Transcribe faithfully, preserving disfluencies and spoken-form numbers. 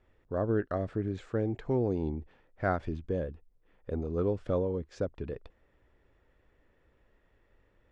Robert offered his friend Toline half his bed, and the little fellow accepted it.